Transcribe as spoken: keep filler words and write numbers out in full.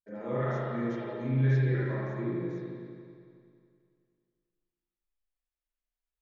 Senador a sonidos audibles y reconocibles.